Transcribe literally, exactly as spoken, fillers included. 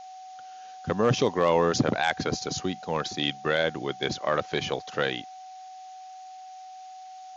Commercial growers have access to sweet corn seed bred with this artificial trait.